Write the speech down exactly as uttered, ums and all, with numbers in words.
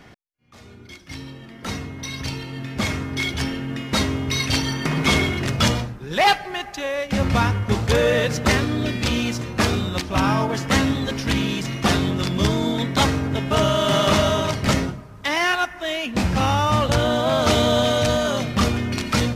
Let me tell you about the birds and the bees and the flowers and the trees and the moon up above and a thing called love.